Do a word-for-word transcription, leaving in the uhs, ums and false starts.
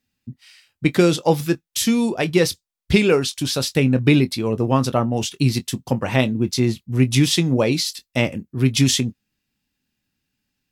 because of the two, I guess, pillars to sustainability, or the ones that are most easy to comprehend, which is reducing waste and reducing